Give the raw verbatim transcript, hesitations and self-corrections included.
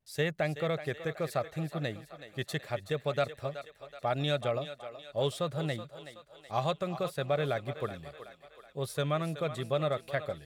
ସେ ତାଙ୍କର କେତେକ ସାଥୀଙ୍କୁ ନେଇ କିଛି ଖାଦ୍ୟପଦାର୍ଥ, ପାନୀୟ ଜଳ, ଔଷଧ ନେଇ ଆହତଙ୍କ ସେବାରେ ଲାଗିପଡ଼ିଲେ, ଓ ସେମାନଙ୍କ ଜୀବନ ରକ୍ଷା କଲେ ।